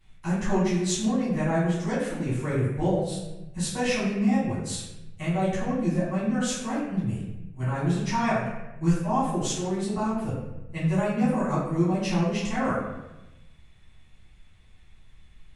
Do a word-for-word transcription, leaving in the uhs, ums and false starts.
I told you this morning that I was dreadfully afraid of bulls, especially mad ones, and I told you that my nurse frightened me when I was a child with awful stories about them, and that I never outgrew my childish terror.